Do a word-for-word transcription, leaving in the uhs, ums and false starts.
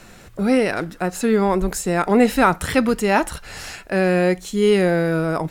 Oui, absolument. Donc c'est en effet un très beau théâtre euh, qui est euh, en